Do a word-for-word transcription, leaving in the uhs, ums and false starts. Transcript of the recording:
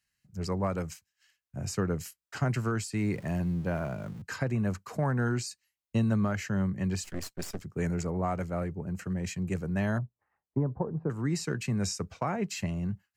There's a lot of uh, sort of controversy and uh, cutting of corners in the mushroom industry specifically, and there's a lot of valuable information given there. The importance of researching the supply chain